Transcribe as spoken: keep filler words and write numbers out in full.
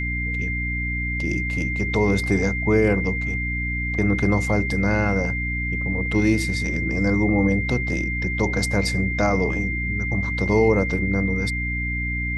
que, que, que, que todo esté de acuerdo, que, que, no, que no falte nada. Y como tú dices, en, en algún momento te, te toca estar sentado en, en la computadora terminando de